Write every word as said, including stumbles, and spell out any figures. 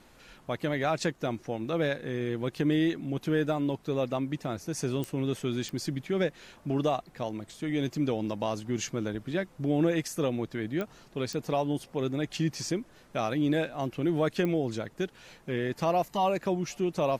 Vakeme gerçekten formda ve e, Vakeme'yi motive eden noktalardan bir tanesi de sezon sonunda sözleşmesi bitiyor ve burada kalmak istiyor. Yönetim de onunla bazı görüşmeler yapacak. Bu onu ekstra motive ediyor. Dolayısıyla Trabzonspor adına kilit isim yarın yine Anthony Vakeme olacaktır. E, taraftara kavuştu, taraftar